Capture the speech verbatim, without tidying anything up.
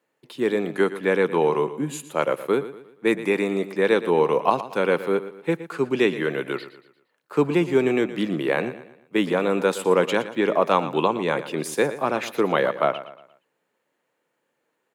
Yerin göklere doğru üst tarafı ve derinliklere doğru alt tarafı hep kıble yönüdür. Kıble yönünü bilmeyen ve yanında soracak bir adam bulamayan kimse araştırma yapar.